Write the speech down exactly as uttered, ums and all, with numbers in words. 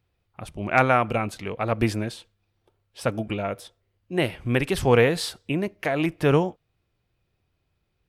ας πούμε, άλλα branch λέω, άλλα business στα Google Ads. Ναι, μερικές φορές είναι καλύτερο